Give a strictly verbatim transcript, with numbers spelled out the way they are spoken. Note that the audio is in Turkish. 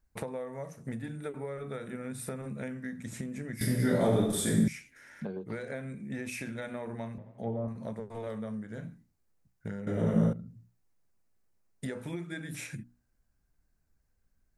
Adalar var. Midilli de bu arada Yunanistan'ın en büyük ikinci mi üçüncü adasıymış. Evet. Ve en yeşil, en orman olan adalardan biri. Ee, yapılır dedik.